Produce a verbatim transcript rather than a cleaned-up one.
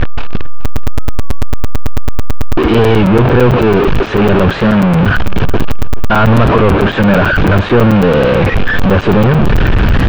Eh, yo creo que sería la opción, ah, no me acuerdo qué opción era, la opción de, de Azureño.